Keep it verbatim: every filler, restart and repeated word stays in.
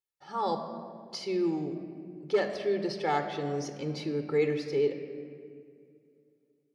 help to get through distractions into a greater state